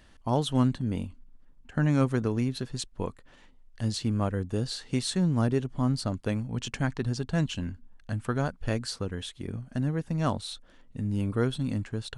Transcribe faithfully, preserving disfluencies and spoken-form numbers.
All's one to me." Turning over the leaves of his book as he muttered this, he soon lighted upon something which attracted his attention, and forgot Peg Sliderskew and everything else in the engrossing interest